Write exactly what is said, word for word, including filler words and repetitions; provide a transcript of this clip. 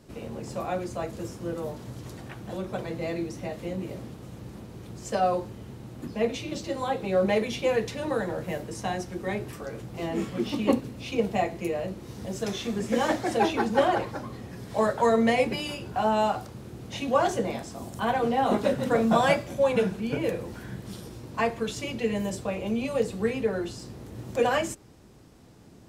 family. So I was like this little, I looked like my daddy was half Indian. So maybe she just didn't like me, or maybe she had a tumor in her head the size of a grapefruit, and which she, she in fact did, and so she was nut, so she was nutty. Or, or maybe uh, she was an asshole. I don't know, but from my point of view, I perceived it in this way, and you as readers, when I